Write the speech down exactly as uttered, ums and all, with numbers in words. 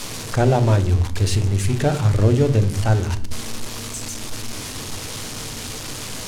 Calamayo, que significa arroyo del Tala.